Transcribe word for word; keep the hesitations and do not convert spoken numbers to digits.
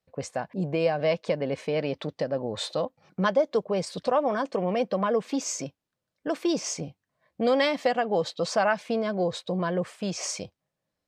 questa idea vecchia delle ferie tutte ad agosto. Ma detto questo, trova un altro momento, ma lo fissi, lo fissi. Non è Ferragosto, sarà fine agosto, ma lo fissi.